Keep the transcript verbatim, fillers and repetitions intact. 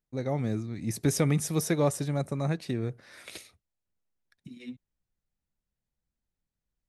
Legal mesmo. E especialmente se você gosta de metanarrativa. E